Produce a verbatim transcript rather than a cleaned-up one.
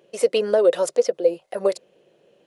These had been lowered hospitably and were